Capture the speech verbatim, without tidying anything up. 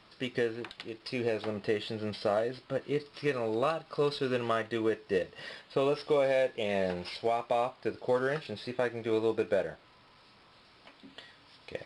because it, it too has limitations in size, but it's getting a lot closer than my DeWitt did. So let's go ahead and swap off to the quarter inch and see if I can do a little bit better. Okay.